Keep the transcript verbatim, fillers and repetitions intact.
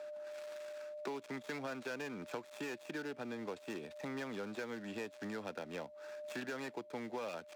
또 중증 환자는 적시에 치료를 받는 것이 생명 연장을 위해 중요하다며 질병의 고통과